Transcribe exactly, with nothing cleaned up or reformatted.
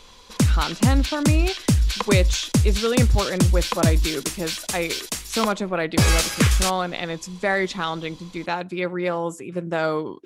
content for me, which is really important with what I do, because I so much of what I do is educational, and, and it's very challenging to do that via Reels, even though